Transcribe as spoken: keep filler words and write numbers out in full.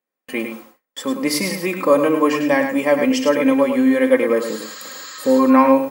three. So this is the kernel version that we have installed in our U U Reka devices. So now